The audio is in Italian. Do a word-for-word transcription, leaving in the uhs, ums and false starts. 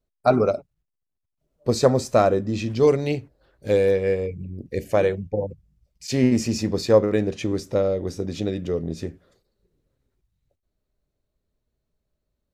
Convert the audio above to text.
Allora, possiamo stare dieci giorni eh, e fare un po'. Sì, sì, sì, possiamo prenderci questa, questa decina di giorni, sì.